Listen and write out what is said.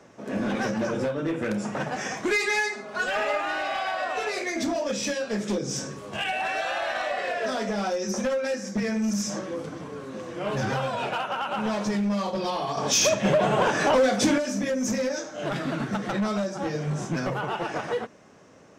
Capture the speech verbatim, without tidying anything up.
And I can never tell the difference. Good evening! Good evening to all the shirtlifters. Hi guys, no lesbians. No. Not in Marble Arch. Oh, we have two lesbians here? You're not lesbians, no.